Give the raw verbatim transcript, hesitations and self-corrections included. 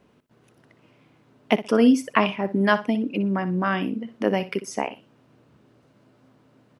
At least I had nothing in my mind that I could say.